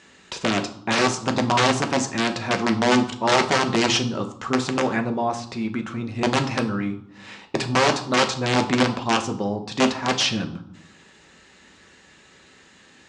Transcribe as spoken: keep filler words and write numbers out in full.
to that as the demise of his aunt had removed all foundation of personal animosity between him and Henry, it might not now be impossible to detach him